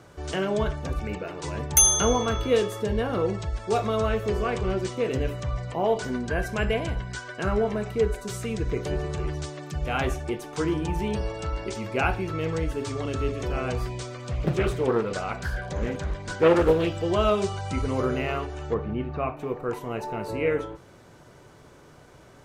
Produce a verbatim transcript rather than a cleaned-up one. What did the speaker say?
And I want, that's me by the way, I want my kids to know what my life was like when I was a kid. And if all, and that's my dad. And I want my kids to see the pictures of these. Guys, it's pretty easy. If you've got these memories that you want to digitize, just order the box. Okay? Go to the link below. You can order now, or if you need to talk to a personalized concierge,